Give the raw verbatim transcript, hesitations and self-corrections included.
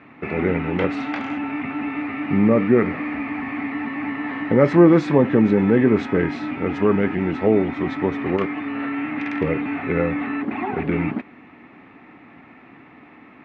Put that in, and that's not good. And that's where this one comes in, negative space. That's where making these holes was supposed to work. But, yeah, it didn't.